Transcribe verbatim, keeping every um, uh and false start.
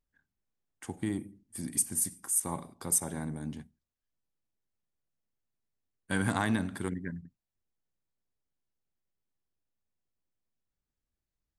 Çok iyi fiz- istatistik kısa, kasar yani bence. Evet aynen kronik.